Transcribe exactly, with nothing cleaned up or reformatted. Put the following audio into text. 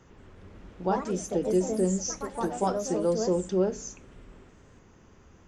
What is the distance to Fort Siloso Tours?